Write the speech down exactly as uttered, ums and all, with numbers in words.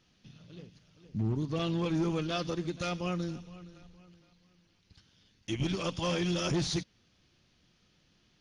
ബുറുദ എന്ന് പറയുന്നത് വല്ലാത്തൊരു കിതാബാണ്. ഇബ്നു അത്താഇല്ലാഹി